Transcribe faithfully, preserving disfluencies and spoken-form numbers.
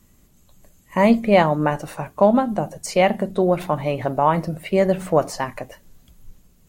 Hy healwei moatte foarkomme dat de tsjerketoer fan Hegebeintum fierder fuortsakket.